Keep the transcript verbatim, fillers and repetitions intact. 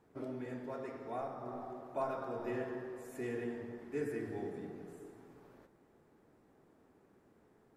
momento adequado para poder serem desenvolvidas.